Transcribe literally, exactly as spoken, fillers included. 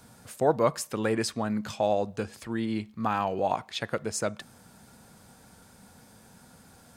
four books, the latest one called The Three Mile Walk. Check out the subtitle.